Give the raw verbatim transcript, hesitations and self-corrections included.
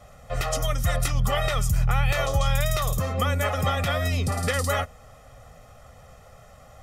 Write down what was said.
two hundred fifty-two grams. I am who I am. My name is my name. That rap.